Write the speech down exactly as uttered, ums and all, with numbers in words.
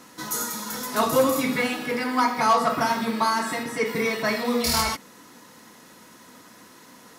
É o povo que vem querendo uma causa pra rimar, sempre ser treta, iluminar.